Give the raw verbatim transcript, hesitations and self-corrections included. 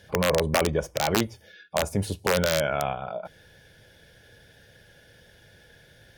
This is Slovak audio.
plno rozbaliť a spraviť, ale s tým sú spojené